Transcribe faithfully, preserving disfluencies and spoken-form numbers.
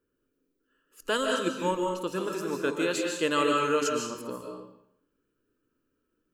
Φτάνοντας λοιπόν στο θέμα της δημοκρατίας και να ολοκληρώσουμε με αυτό.